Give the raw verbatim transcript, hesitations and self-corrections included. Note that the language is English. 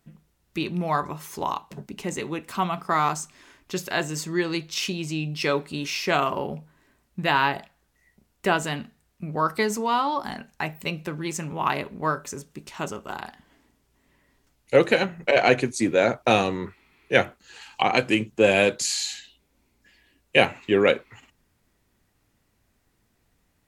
be more of a flop, because it would come across just as this really cheesy, jokey show that doesn't work as well. And I think the reason why it works is because of that. Okay, I, I could see that. Um, yeah, I, I think that, yeah, you're right.